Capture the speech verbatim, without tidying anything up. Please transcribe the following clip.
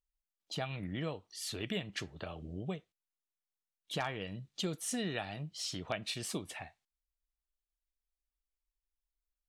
将鱼肉随便煮得无味，家人就自然喜欢吃素菜。